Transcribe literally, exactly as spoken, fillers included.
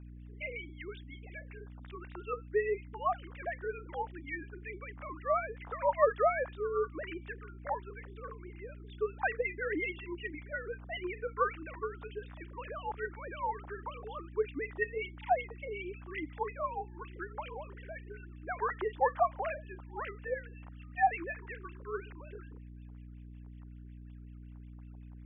Any U S B connector. So this is a big audio connector that's mostly used in things like thumb drives, external hard drives, or many different forms of external media. So the Type A variation can be paired with any of the version numbers such as two point oh, three point oh, or three point one, which makes it a Type A three point oh or three point one connector. Network gets more complex is right there, adding that different version letters.